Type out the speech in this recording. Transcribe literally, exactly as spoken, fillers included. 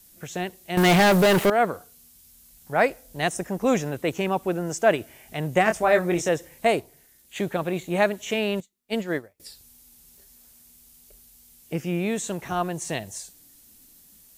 percent, and they have been forever. Right? And that's the conclusion that they came up with in the study. And that's why everybody says, hey, shoe companies, you haven't changed injury rates. If you use some common sense,